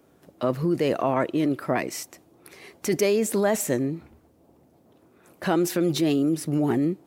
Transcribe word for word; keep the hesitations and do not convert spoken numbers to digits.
of who they are in Christ. Today's lesson comes from James one,